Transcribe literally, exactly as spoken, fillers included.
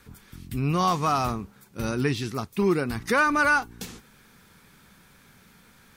nova uh, legislatura na Câmara.